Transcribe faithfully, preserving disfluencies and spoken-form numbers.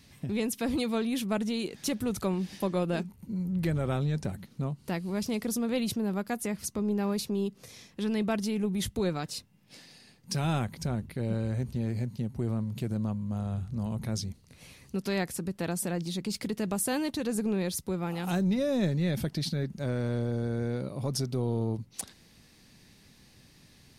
Więc pewnie wolisz bardziej cieplutką pogodę. Generalnie tak, no. Tak, właśnie jak rozmawialiśmy na wakacjach, wspominałeś mi, że najbardziej lubisz pływać. Tak, tak. Chętnie, chętnie pływam, kiedy mam no, okazję. No to jak sobie teraz radzisz? Jakieś kryte baseny, czy rezygnujesz z pływania? A nie, nie. Faktycznie e, chodzę do...